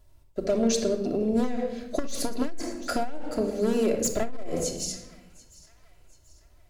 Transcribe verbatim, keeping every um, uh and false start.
Потому что вот мне хочется узнать, как вы справляетесь.